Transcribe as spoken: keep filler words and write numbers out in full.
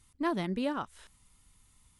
Now then, be off.